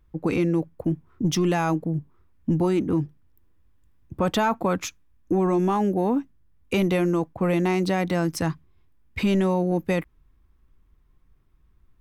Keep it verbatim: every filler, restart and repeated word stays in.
ko e nokku julaagu boyɗum. Port Harcourt wuro mango e nder nokkure Niger Delta, pinoowo pet